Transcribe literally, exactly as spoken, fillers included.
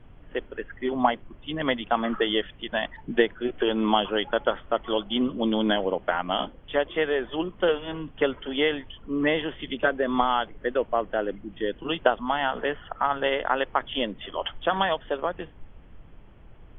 Se prescriu mai puține medicamente ieftine decât în majoritatea statelor din Uniunea Europeană, ceea ce rezultă în cheltuieli nejustificat de mari, pe de o parte ale bugetului, dar mai ales ale, ale pacienților. Cea mai observat este